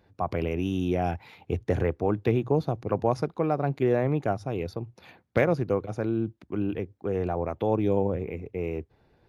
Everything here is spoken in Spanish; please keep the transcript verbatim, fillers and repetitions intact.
papelería, este, reportes y cosas, pero lo puedo hacer con la tranquilidad de mi casa y eso. Pero si tengo que hacer el, el, el laboratorio, eh, eh,